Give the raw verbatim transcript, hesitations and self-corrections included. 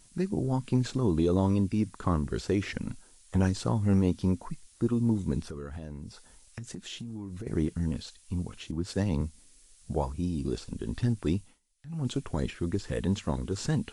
They were walking slowly along in deep conversation, and I saw her making quick little movements of her hands, as if she were very earnest in what she was saying, while he listened intently, and once or twice shook his head in strong dissent.